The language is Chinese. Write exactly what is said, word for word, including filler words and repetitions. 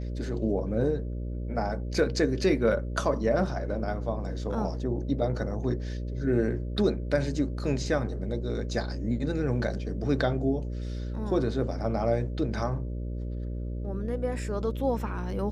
就是我们拿这这个这个靠沿海的南方来说啊，就一般可能会就是炖，但是就更像你们那个甲鱼的那种感觉，不会干锅，或者是把它拿来炖汤。我们那边蛇的做法有